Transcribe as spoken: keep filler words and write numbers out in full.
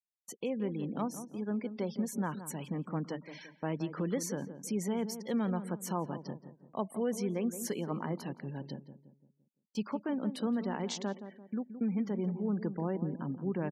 Evelyn aus ihrem Gedächtnis nachzeichnen konnte, weil die Kulisse sie selbst immer noch verzauberte, obwohl sie längst zu ihrem Alltag gehörte. Die Kuppeln und Türme der Altstadt lugten hinter den hohen Gebäuden am Rudolf